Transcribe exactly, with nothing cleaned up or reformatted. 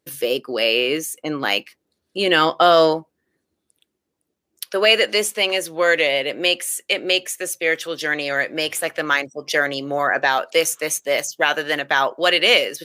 vague ways in like, you know, oh, the way that this thing is worded, it makes it makes the spiritual journey or it makes like the mindful journey more about this, this, this, rather than about what it is,